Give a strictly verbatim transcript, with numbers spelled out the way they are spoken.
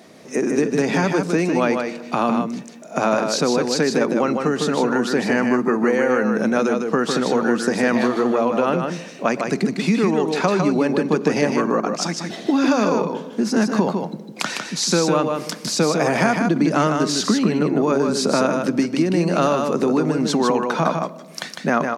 They, they have a thing like, um, uh, so let's say that one person orders the hamburger rare and another person orders the hamburger well done. Like the computer will tell you when to put the hamburger on. It's like, whoa, isn't that cool? So, um, so it happened to be on the screen was uh, the beginning of the Women's World Cup. Now,